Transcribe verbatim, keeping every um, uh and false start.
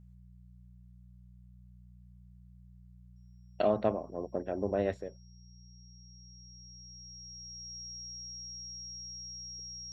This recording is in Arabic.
اه طبعا، ما كانش عندهم اي اسئله.